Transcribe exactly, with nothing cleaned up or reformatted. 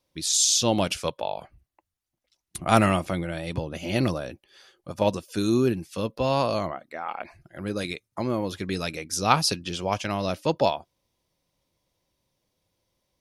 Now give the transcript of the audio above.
It'd be so much football. I don't know if I'm going to be able to handle it with all the food and football. Oh my God. I'm gonna be like, I'm almost going to be like exhausted just watching all that football.